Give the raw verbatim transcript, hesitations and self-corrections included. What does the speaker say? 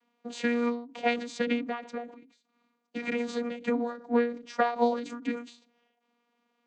to Kansas City back-to-back weeks. You can easily make it work with travel is reduced.